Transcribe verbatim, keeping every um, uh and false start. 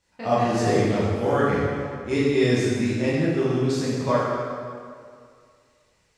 of the state of Oregon. It is the end of the Lewis and Clark